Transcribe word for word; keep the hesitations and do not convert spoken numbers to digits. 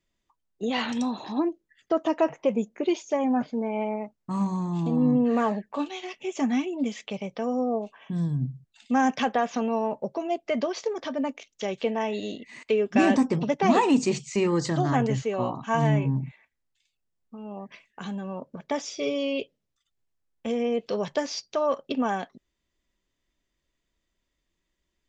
いや、もうほんと高くてびっくりしちゃいますね。ああ、うーん、まあ、お米だけじゃないんですけれど、うん。まあ、ただ、その、お米ってどうしても食べなくちゃいけないっていうね、か、だって食べたい。毎日必要じゃそうなんないですですよ。か。うはい。ん。もう、あの、私、えっと、私と今、